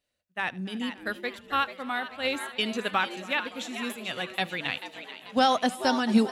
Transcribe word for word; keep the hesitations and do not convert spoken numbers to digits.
that mini perfect pot from our place into the boxes. Yeah, because she's using it like every night. Well, as someone who